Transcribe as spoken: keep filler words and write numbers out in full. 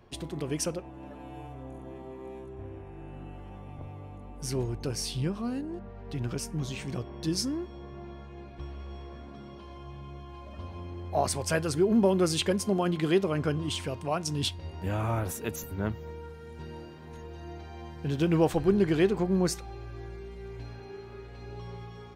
ich dort unterwegs hatte. So, das hier rein. Den Rest muss ich wieder dissen. Oh, es war Zeit, dass wir umbauen, dass ich ganz normal in die Geräte rein kann. Ich werde wahnsinnig. Ja, das ist ätzend, ne? Wenn du dann über verbundene Geräte gucken musst.